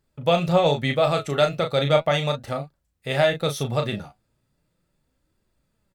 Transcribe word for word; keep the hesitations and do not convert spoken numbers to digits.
ନିର୍ବନ୍ଧ ଓ ବିବାହ ଚୂଡ଼ାନ୍ତ କରିବା ପାଇଁ ମଧ୍ୟ ଏହା ଏକ ଶୁଭ ଦିନ ।